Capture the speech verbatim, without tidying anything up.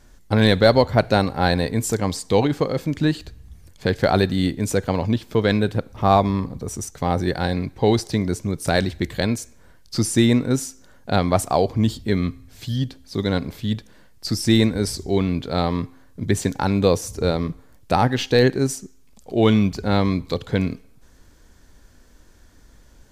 Annalena Baerbock hat dann eine Instagram-Story veröffentlicht. Vielleicht für alle, die Instagram noch nicht verwendet haben, das ist quasi ein Posting, das nur zeitlich begrenzt zu sehen ist, ähm, was auch nicht im Feed, sogenannten Feed, zu sehen ist und ähm, ein bisschen anders ähm, dargestellt ist. Und ähm, dort können